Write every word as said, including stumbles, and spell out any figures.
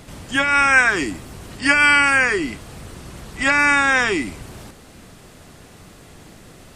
Yay! Yay! Yay!